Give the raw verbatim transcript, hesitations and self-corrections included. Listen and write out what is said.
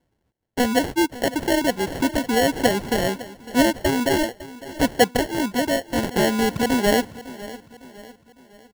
And this week's episode of the Superhero Show says, we'll find out if the button did it and then we put it